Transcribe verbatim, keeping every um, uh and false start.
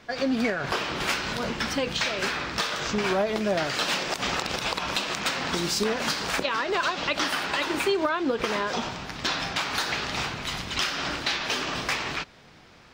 Right in here. Want it to take shape. Shoot right in there. Can you see it? Yeah, I know. I, I can. I can see where I'm looking at.